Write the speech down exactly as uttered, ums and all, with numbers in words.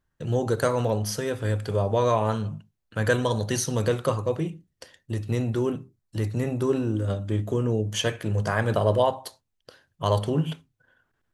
موجة كهرومغناطيسية، فهي بتبقى عبارة عن مجال مغناطيسي ومجال كهربي. الاتنين دول الاتنين دول بيكونوا بشكل متعامد على بعض على طول.